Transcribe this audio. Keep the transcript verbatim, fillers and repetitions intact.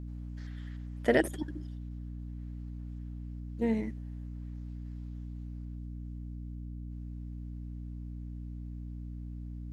Interessante. É.